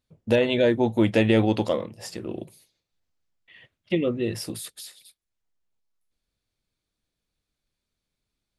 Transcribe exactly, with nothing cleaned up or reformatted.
第二外国語イタリア語とかなんですけど、っていうので、そうそうそう。